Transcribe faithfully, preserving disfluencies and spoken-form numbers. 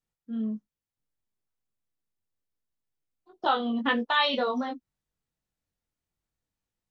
Ừ. Cần hành tây được không em?